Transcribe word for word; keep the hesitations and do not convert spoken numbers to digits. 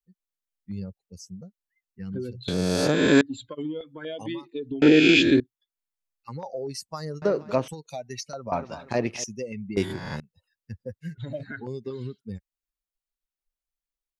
Dünya Kupası'nda. Yanlış evet. Ee, İspanya bayağı ama, bir domine etmişti. Ama o İspanya'da da Gasol kardeşler vardı. Her ikisi de N B A gibi. Onu da unutmayın.